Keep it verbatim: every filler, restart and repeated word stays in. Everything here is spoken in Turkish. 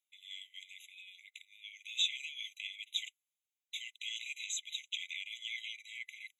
Orada şey de var diye, Türk, Türk değil, ismi Türkçe değil, yerlerde yakarak